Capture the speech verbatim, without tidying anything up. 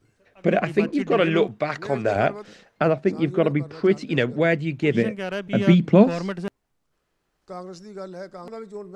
But I think you've got to look back on that, and I think you've got to be pretty, you know, where do you give it? A B plus?